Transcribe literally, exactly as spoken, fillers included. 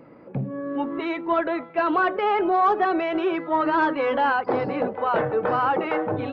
முக்தி கொடுக்க மாட்டேன் மோதமே நீ போகாதேடா எதிர்பார்த்து பாடு